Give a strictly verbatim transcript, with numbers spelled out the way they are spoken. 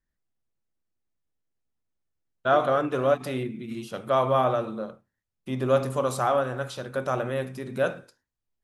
لا وكمان دلوقتي بيشجعوا بقى على ال... في دلوقتي فرص عمل هناك، شركات عالمية كتير جت،